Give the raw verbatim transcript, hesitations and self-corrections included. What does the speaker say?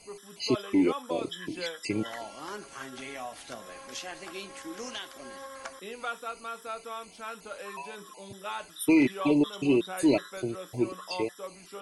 به فوتبال ایران باز میشه. واقعا پنجه آفتابه، به شرطی که این طولو نکنه. این وسط مسطح هم چند تا ایجنت اونقدر خیابون منتهی فدراسیون آفتابی شد